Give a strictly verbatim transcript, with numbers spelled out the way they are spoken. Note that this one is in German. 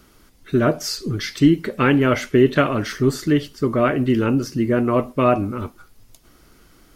Platz und stieg ein Jahr später als Schlusslicht sogar in die Landesliga Nordbaden ab.